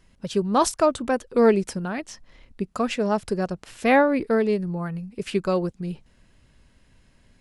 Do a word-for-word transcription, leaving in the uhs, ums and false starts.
But you must go to bed early tonight, because you'll have to get up very early in the morning if you go with me.